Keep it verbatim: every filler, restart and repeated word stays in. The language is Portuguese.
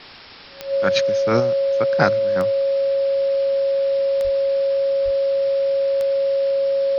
Acho que é só, só cara, na real.